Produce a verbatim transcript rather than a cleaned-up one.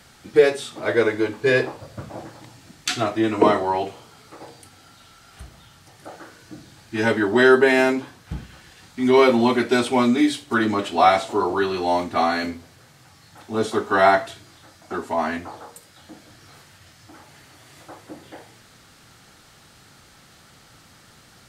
Pits, I got a good pit. It's not the end of my world. You have your wear band. You can go ahead and look at this one. These pretty much last for a really long time. Unless they're cracked, they're fine.